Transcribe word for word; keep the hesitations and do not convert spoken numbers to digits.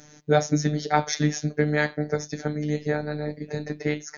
Lassen Sie mich abschließend bemerken, dass die Familie hier an einer Identitätskrise